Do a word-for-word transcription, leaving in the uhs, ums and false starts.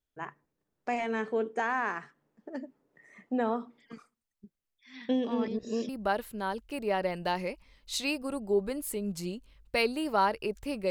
ละไปอนาคตจ้าเนาะอืมอืมอืมอืมਦੀ ਬਰਫ਼ ਨਾਲ ਘਿਰਿਆ ਰਹਿੰਦਾ ਹੈ। ਸ਼੍ਰੀ ਗੁਰੂ ਗੋਬਿੰਦ ਸਿੰਘ ਜੀ ਪਹਿਲੀ ਵਾਰ ਇੱਥੇ ਗਏ